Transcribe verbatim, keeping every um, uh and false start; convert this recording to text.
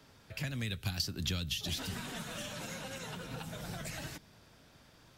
I kind of made a pass at the judge. Just.